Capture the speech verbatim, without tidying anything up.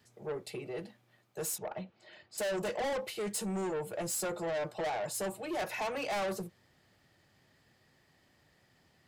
rotated this way. So they all appear to move and circle around Polaris. So if we have how many hours of